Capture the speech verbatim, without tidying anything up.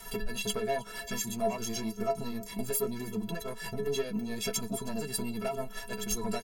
Kiedy pytania się też pojawiają, część ludzi ma uwagę, że jeżeli prywatny inwestor nie wejdzie do budynek, to nie będzie świadczonych usług na N Z, jest to nie nieprawdą. Lekarz pierwszego kontaktu